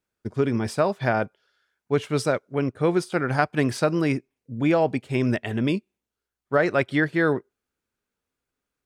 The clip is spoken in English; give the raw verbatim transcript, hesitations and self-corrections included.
including myself, had, which was that when COVID started happening, suddenly we all became the enemy, right? Like you're here